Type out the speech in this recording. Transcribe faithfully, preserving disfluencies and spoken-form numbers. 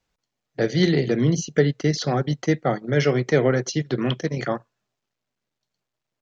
La ville et la municipalité sont habitées par une majorité relative de Monténégrins.